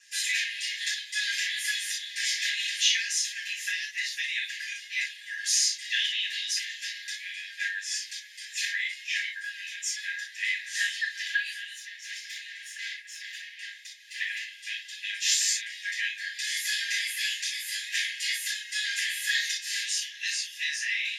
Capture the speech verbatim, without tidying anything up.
Just when you thought this video could get worse, Donnie and also there's three juggernaut entertainers. They'll punch suit together. So this one is a